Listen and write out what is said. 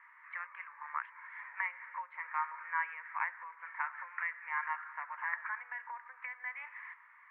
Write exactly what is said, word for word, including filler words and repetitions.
Իհարկե համար։ Մենք կոչ ենք անում նաև այս գործընթացում մեզ միանալ Լուսավոր Հայաստանի մեր գործընկերներին